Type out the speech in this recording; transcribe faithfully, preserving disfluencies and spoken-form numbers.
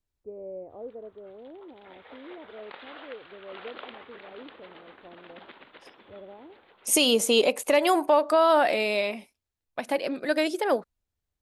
Que hoy, pero qué buena, sí, aprovechar de, de volver como a tus raíces en el fondo, ¿verdad? Sí, sí, extraño un poco, eh, estaría- lo que dijiste me gusta.